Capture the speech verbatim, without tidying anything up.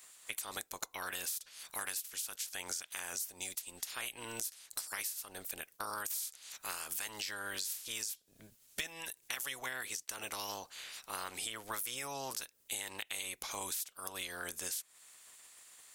a comic book artist, artist for such things as the New Teen Titans, Crisis on Infinite Earths, uh, Avengers. He's been everywhere. He's done it all. Um, he revealed in a post earlier this